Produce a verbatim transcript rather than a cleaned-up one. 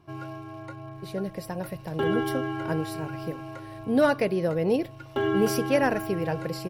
Decisiones que están afectando mucho a nuestra región. No ha querido venir ni siquiera a recibir al presidente.